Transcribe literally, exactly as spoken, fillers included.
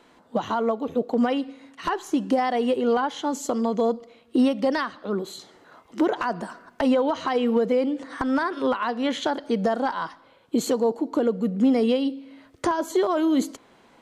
waxaa lagu xukumay xabsi gaaraya ilaa shan sannadood iyo ganaax culus. Burcadda ayaa waxa ay wadeen hanaan lacagyo sharci darro ah isagoo ku kala gudbinayay taasi oo